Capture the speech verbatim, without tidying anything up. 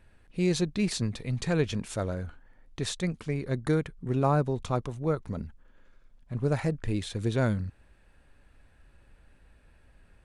He is a decent, intelligent fellow, distinctly a good, reliable type of workman, and with a headpiece of his own.